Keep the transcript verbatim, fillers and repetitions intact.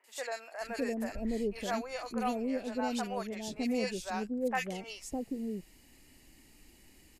Właścicielem emerytem i żałuję ogromnie, że nasza młodzież nie wjeżdża w takie miejsca.